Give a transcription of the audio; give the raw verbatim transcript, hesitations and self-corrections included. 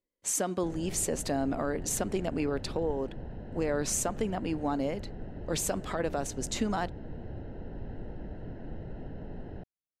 some belief system or something that we were told where something that we wanted or some part of us was too much